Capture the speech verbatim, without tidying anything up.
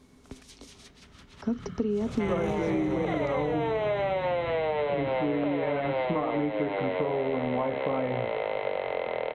Как-то приятно.